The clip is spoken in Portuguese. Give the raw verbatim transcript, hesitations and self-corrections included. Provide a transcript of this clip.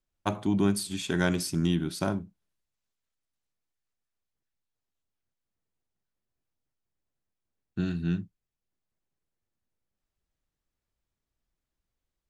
tudo antes de chegar nesse nível, sabe? Uhum.